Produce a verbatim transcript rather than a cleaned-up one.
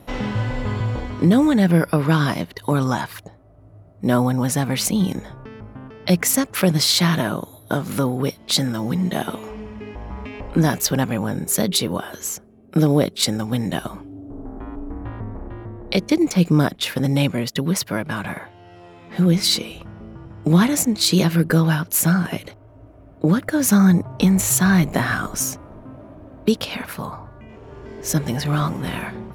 No one ever arrived or left. No one was ever seen, except for the shadow of the witch in the window. That's what everyone said she was, the witch in the window. It didn't take much for the neighbors to whisper about her. Who is she? Why doesn't she ever go outside? What goes on inside the house? Be careful. Something's wrong there.